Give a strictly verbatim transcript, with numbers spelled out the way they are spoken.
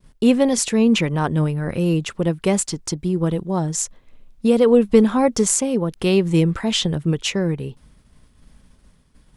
Even a stranger not knowing her age would have guessed it to be what it was, yet it would have been hard to say what gave the impression of maturity.